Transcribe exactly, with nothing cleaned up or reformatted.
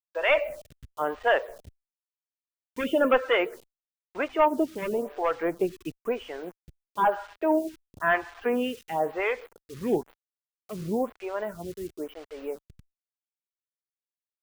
Correct answer. Question number six. Which of the following quadratic equations has two and three as its root? अब root given है, हमें तो equation चाहिए.